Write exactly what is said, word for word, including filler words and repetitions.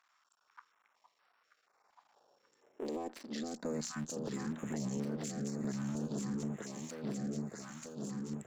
двадцать шестое сентября одиннадцатого года.